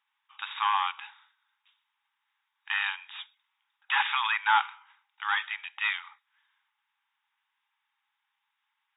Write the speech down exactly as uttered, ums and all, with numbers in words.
facade, and definitely not the right thing to do.